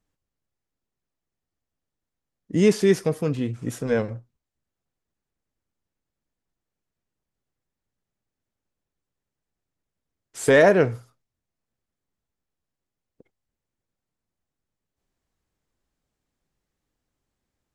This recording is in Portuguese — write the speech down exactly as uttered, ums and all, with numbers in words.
Isso, isso, confundi. Isso mesmo. Sério?